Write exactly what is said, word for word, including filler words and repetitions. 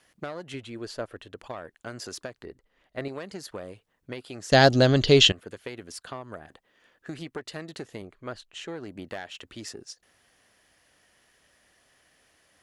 Malagigi was suffered to depart, unsuspected, and he went his way, making sad lamentation for the fate of his comrade, who he pretended to think must surely be dashed to pieces.